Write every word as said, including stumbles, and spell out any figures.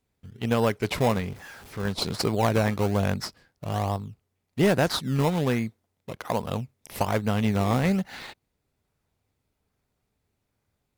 you know, like the twenty, for instance, the wide-angle lens. Um, yeah, that's normally, like, I don't know, five ninety-nine.